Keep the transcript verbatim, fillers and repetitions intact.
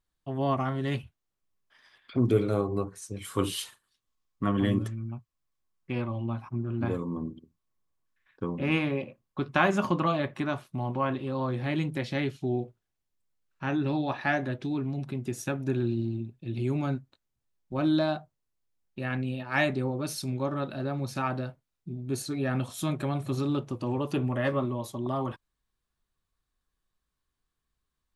اخبار عامل ايه؟ الحمد لله والله زي الفل. نعمل ايه الحمد انت؟ لله. خير والله الحمد لله. دايما تمام. ايه كنت عايز اخد رايك كده في موضوع الاي اي. هل انت شايفه، هل هو حاجه تول ممكن تستبدل الهيومن، ولا يعني عادي هو بس مجرد اداه مساعده؟ بس يعني خصوصا كمان في ظل التطورات المرعبه اللي وصل لها والح-